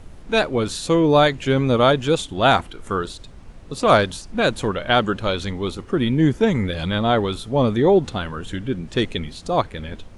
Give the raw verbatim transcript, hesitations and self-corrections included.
That was so like Jim that I just laughed at first. Besides, that sort of advertising was a pretty new thing then, and I was one of the old-timers who didn't take any stock in it.